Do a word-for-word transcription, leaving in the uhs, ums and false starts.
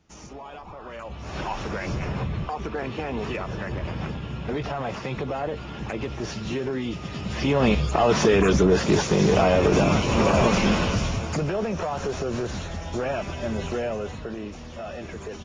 Slide off that rail, off the Grand Canyon. Off the Grand Canyon? Yeah, off the Grand Canyon. Every time I think about it, I get this jittery feeling. I would say it is the riskiest thing that I ever done. The building process of this ramp and this rail is pretty uh, intricate.